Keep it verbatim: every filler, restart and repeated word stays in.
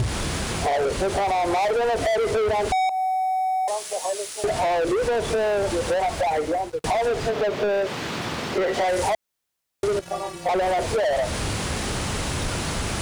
بکنم مردم تاریخ ایران که حالتون عالی باشه، می‌خواهم که ایام به حالتون باشه، بهترین حال بکنم سلامتی آرم.